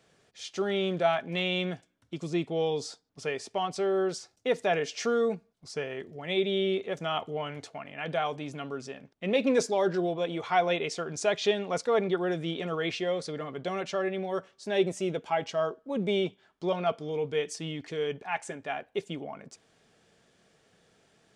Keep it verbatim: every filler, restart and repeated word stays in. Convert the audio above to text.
stream.name equals equals, we'll say sponsors. If that is true, we'll say one eighty, if not one twenty, and I dialed these numbers in. And making this larger will let you highlight a certain section. Let's go ahead and get rid of the inner ratio so we don't have a donut chart anymore. So now you can see the pie chart would be blown up a little bit so you could accent that if you wanted to.